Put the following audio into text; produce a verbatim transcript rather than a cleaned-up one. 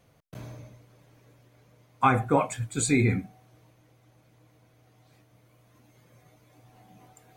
I've got to see him.